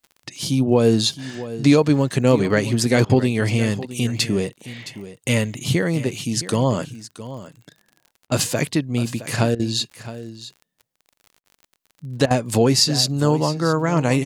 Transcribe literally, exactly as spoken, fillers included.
he was the Obi-Wan Kenobi, right? He was the guy holding your hand into it. And hearing that he's gone affected me because that voice is no longer around. I